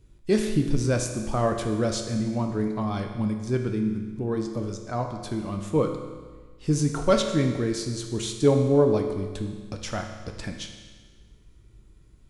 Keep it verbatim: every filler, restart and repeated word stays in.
If he possessed the power to arrest any wandering eye when exhibiting the glories of his altitude on foot, his equestrian graces were still more likely to attract attention.